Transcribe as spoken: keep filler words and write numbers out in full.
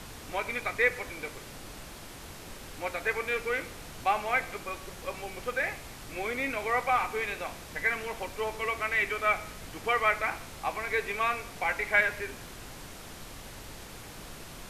মই কিন্তু তাতেই প্ৰতিনিধিত্ব কৰিম মই তাতে প্ৰতিনিধিত্ব কৰিম বা মই মুঠতে মোহিনী নগৰৰ পৰা আঁতৰি নাযাওঁ সেইকাৰণে মোৰ শত্ৰুসকলৰ কাৰণে এইটো এটা দুখৰ বাৰ্তা আপোনালোকে যিমান পাৰ্টি খাই আছিল